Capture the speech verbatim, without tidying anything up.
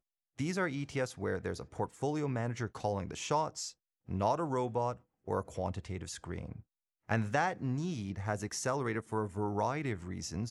These are E T Fs where there's a portfolio manager calling the shots, not a robot or a quantitative screen. And that need has accelerated for a variety of reasons